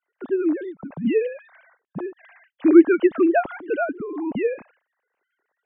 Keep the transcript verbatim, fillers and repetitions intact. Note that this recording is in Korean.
예. 돌격이 성장하더라도 예.